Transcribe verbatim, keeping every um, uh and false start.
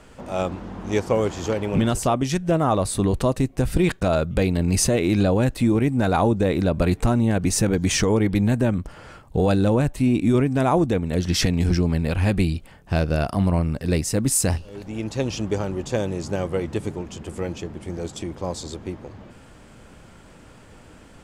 من الصعب جدا على السلطات التفريق بين النساء اللواتي يريدن العودة إلى بريطانيا بسبب الشعور بالندم واللواتي يريدن العودة من أجل شن هجوم إرهابي. هذا أمر ليس بالسهل.